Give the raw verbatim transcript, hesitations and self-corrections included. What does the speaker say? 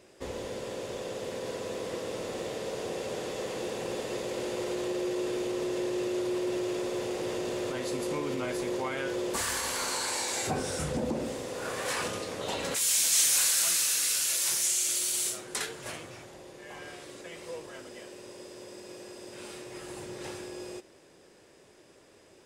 Nice and smooth, nice and quiet.